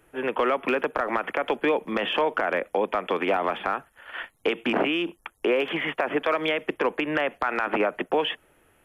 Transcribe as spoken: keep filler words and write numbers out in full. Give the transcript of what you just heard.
Νικολάου, που λέτε πραγματικά, το οποίο με σόκαρε όταν το διάβασα, επειδή έχει συσταθεί τώρα μια επιτροπή να επαναδιατυπώσει